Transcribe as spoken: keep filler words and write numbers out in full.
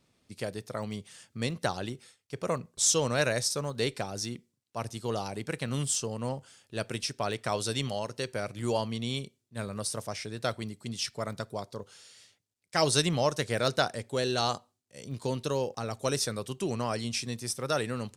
che ha dei traumi mentali, che però sono e restano dei casi particolari, perché non sono la principale causa di morte per gli uomini nella nostra fascia d'età, quindi quindici quarantaquattro. Causa di morte che in realtà è quella incontro alla quale sei andato tu, no? Agli incidenti stradali. Noi non